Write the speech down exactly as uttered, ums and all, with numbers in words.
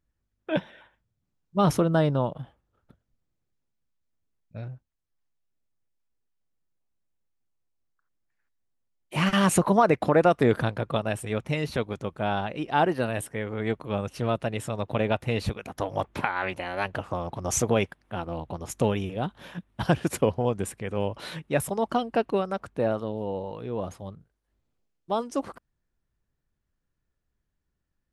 まあ、それなりの、うん、いやー、そこまでこれだという感覚はないですね。要は天職とか、いあるじゃないですか。よく、よくあの、巷にその、これが天職だと思った、みたいな、なんかその、このすごい、あの、このストーリーがあると思うんですけど、いや、その感覚はなくて、あの、要はその、満足